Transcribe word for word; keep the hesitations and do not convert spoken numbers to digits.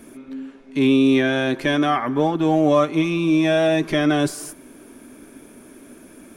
إياك نعبد وإياك نستعين